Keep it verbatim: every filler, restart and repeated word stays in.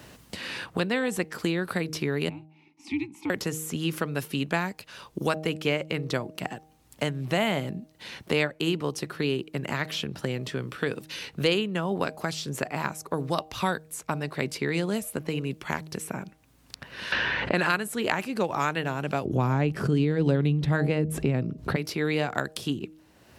When there is a clear criteria, students start to see from the feedback what they get and don't get. And then they are able to create an action plan to improve. They know what questions to ask or what parts on the criteria list that they need practice on. And honestly, I could go on and on about why clear learning targets and criteria are key.